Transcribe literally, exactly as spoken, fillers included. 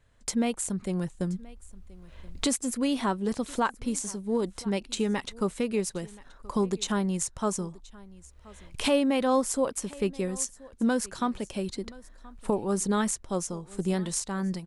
to make something with them. Just as we have little flat pieces of wood to make geometrical figures with, called the Chinese puzzle. Kay made all sorts of figures, the most complicated, for it was a nice puzzle for the understanding.